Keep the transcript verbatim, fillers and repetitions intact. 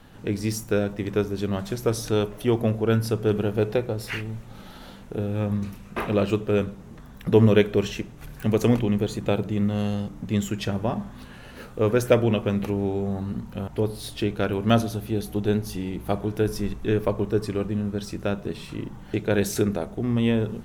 există activități de genul acesta, să fie o concurență pe brevete, ca să uh, îl ajut pe domnul rector și învățământul universitar din, uh, din Suceava. Uh, vestea bună pentru uh, toți cei care urmează să fie studenții facultății, uh, facultăților din universitate și cei care sunt acum e